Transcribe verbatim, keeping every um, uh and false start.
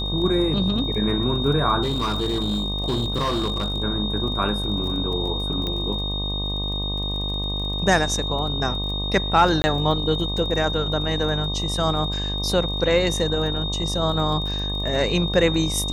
oppure mm-hmm. vivere nel mondo reale ma avere un controllo praticamente totale sul mondo, sul mondo. Beh, la seconda. Che palle, un mondo tutto creato da me dove non ci sono sorprese, dove non ci sono eh, imprevisti.